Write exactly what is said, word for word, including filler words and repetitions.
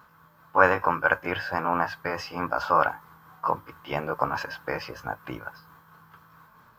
Puede convertirse en una especie invasora, compitiendo con las especies nativas.